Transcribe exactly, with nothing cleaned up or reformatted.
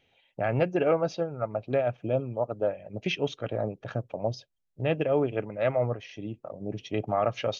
يعني نادر قوي مثلا لما تلاقي افلام واخده، يعني مفيش اوسكار يعني اتخذ في مصر، نادر قوي غير من ايام عمر الشريف او نور الشريف، ما اعرفش